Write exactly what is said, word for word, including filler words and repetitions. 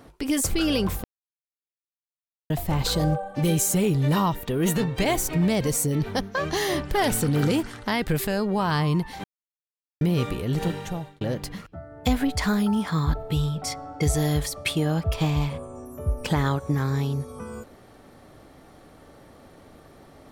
because feeling f a fashion. They say laughter is the best medicine. Personally, I prefer wine. Maybe a little chocolate. Every tiny heartbeat deserves pure care. Cloud nine.